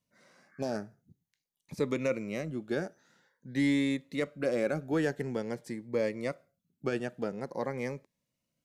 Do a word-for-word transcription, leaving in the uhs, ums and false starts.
Nah, sebenarnya juga di tiap daerah gue yakin banget sih banyak banyak banget orang yang